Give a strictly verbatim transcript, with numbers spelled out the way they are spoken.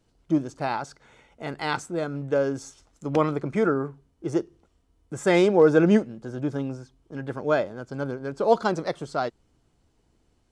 do this task, and ask them, does the one on the computer, is it the same or is it a mutant? Does it do things in a different way? And that's another, there's all kinds of exercise.